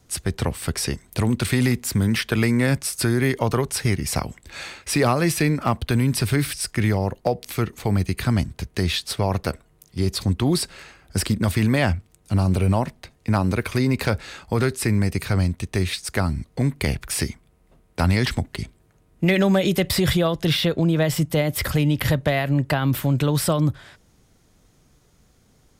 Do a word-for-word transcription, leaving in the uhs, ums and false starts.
betroffen gewesen. Darunter viele in Münsterlingen, in Zürich oder auch in Herisau. Sie alle sind ab den neunzehnhundertfünfziger Jahren Opfer von Medikamententests geworden. Jetzt kommt aus, es gibt noch viel mehr. An anderen Orten, in anderen Kliniken, und dort sind Medikamententests gang und gäbe gewesen. Daniel Schmucki. Nicht nur in den psychiatrischen Universitätskliniken Bern, Genf und Lausanne,